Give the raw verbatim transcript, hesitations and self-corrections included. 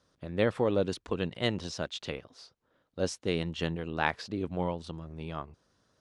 and therefore let us put an end to such tales, lest they engender laxity of morals among the young.